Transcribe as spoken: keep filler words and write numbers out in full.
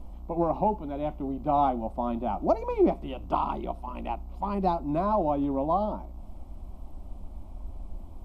But we're hoping that after we die, we'll find out. What do you mean after you die, you'll find out? Find out now while you're alive.